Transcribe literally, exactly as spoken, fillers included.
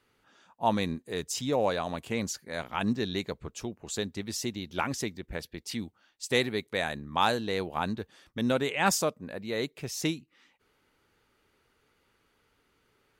om en øh, ti-årig amerikansk øh, rente ligger på to procent. Det vil set i et langsigtet perspektiv stadigvæk være en meget lav rente. Men når det er sådan, at jeg ikke kan se